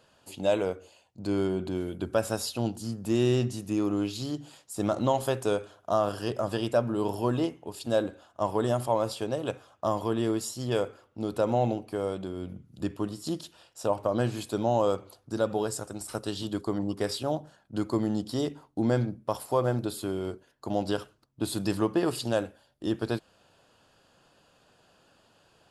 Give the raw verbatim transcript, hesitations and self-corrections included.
Au final, de, de, de passation d'idées, d'idéologie. C'est maintenant en fait euh, un, ré- un véritable relais, au final, un relais informationnel, un relais aussi euh, notamment donc, euh, de, des politiques. Ça leur permet justement euh, d'élaborer certaines stratégies de communication, de communiquer, ou même parfois même de se, comment dire, de se développer au final. Et peut-être